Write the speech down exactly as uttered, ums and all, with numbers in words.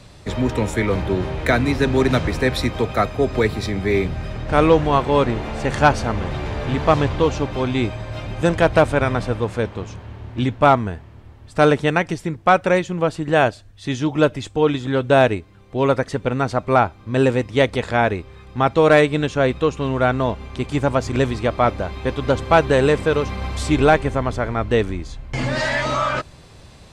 των φίλων του. Κανείς δεν μπορεί να πιστέψει το κακό που έχει συμβεί. Καλό μου αγόρι, σε χάσαμε. Λυπάμαι τόσο πολύ. Δεν κατάφερα να σε δω φέτος. Λυπάμαι. Στα Λεχενά και στην Πάτρα ήσουν βασιλιάς. Στη ζούγκλα της πόλης λιοντάρι, που όλα τα ξεπερνάς απλά, με λεβεντιά και χάρη. Μα τώρα έγινες ο αητός στον ουρανό και εκεί θα βασιλεύεις για πάντα, πέτοντας πάντα ελεύθερος ψηλά και θα μας αγναντεύεις.